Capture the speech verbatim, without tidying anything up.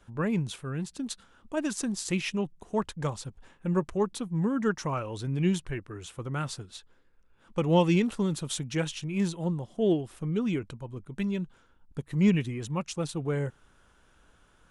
brains, for instance, by the sensational court gossip and reports of murder trials in the newspapers for the masses. But while the influence of suggestion is, on the whole, familiar to public opinion, the community is much less aware